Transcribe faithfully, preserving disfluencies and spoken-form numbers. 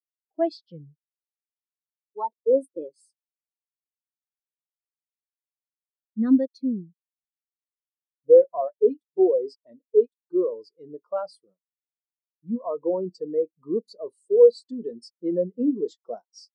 Question. What is this? Number two. There are eight boys and eight girls in the classroom. You are going to make groups of four students in an English class.